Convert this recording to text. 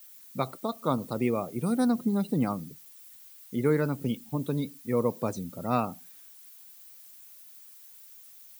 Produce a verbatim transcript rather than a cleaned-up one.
バックパッカーの旅はいろいろな国の人に会うんです。いろいろな国、本当にヨーロッパ人から